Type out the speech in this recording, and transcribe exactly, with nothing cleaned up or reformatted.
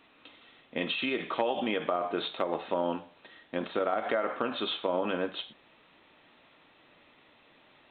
And she had called me about this telephone and said, I've got a Princess phone, and it's